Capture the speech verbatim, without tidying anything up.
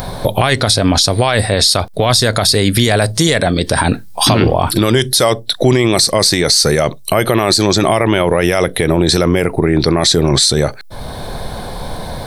aikaisemmassa vaiheessa, kun asiakas ei vielä tiedä, mitä hän haluaa. Hmm. No nyt sä oot kuningas asiassa ja aikanaan silloin sen armeijauran jälkeen olin siellä Mercury Internationalissa ja